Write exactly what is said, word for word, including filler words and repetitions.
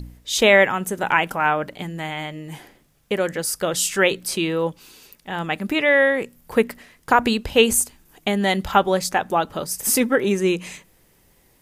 share it onto the iCloud, and then it'll just go straight to uh, my computer, quick copy, paste, and then publish that blog post. Super easy.